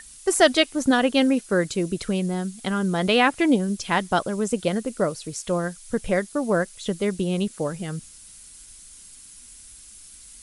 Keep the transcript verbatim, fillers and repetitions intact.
The subject was not again referred to between them, and on Monday afternoon Tad Butler was again at the grocery store, prepared for work should there be any for him.